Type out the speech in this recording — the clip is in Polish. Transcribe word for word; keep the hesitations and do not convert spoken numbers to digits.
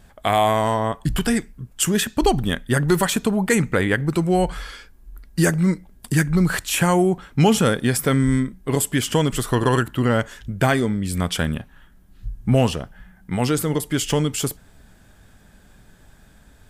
A, I tutaj czuję się podobnie. Jakby właśnie to był gameplay, jakby to było... Jakbym, jakbym chciał... Może jestem rozpieszczony przez horrory, które dają mi znaczenie. Może. Może jestem rozpieszczony przez